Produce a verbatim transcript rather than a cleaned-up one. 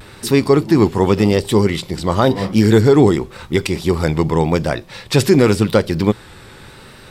Свої корективи проведення цьогорічних змагань – ігри героїв, в яких Євген виборов медаль. Частина результатів демонстрації